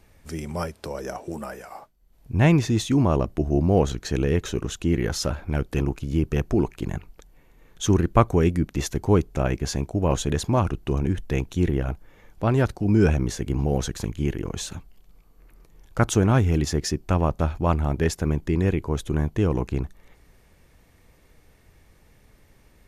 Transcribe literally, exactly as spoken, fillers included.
vii maitoa ja hunajaa. Näin siis Jumala puhuu Moosekselle Exodus-kirjassa, näytteen luki J P Pulkkinen. Suuri pako Egyptistä koittaa, eikä sen kuvaus edes mahdu tuohon yhteen kirjaan, vaan jatkuu myöhemmissäkin Mooseksen kirjoissa. Katsoin aiheelliseksi tavata vanhaan testamenttiin erikoistuneen teologin